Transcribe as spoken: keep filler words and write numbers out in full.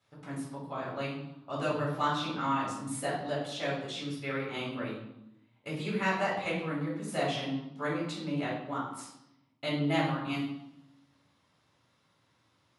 the principal quietly, although her flashing eyes and set lips showed that she was very angry. "If you have that paper in your possession, bring it to me at once, and never answer